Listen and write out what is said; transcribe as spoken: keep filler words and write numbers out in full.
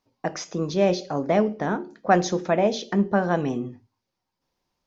Extingeix el deute quan s'ofereix en pagament.